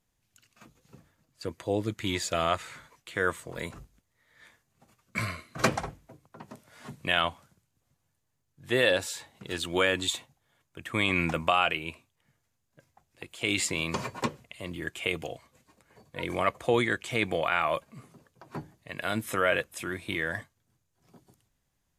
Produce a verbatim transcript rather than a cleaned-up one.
So pull the piece off carefully. Now, this is wedged between the body, the casing, and your cable. Now you want to pull your cable out and unthread it through here.